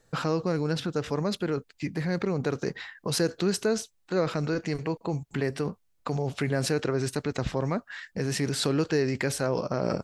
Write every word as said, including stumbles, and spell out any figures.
trabajado con algunas plataformas, pero qui- déjame preguntarte, o sea, ¿tú estás trabajando de tiempo completo como freelancer a través de esta plataforma? Es decir, ¿solo te dedicas a, a